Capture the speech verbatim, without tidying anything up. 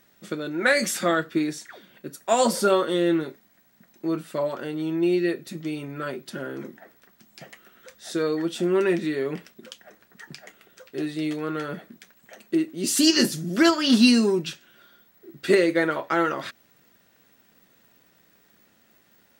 For the next heart piece, it's also in Woodfall, and you need it to be nighttime. So what you want to do is you want to... You see this really huge pig, I know, I don't know.